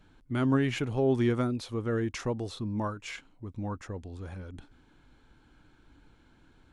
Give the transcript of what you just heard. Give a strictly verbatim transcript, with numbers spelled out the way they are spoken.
Memory should hold the events of a very troublesome march with more troubles ahead.